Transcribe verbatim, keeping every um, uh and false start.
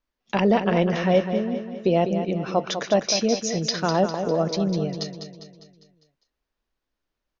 Alle Einheiten werden im Hauptquartier zentral koordiniert.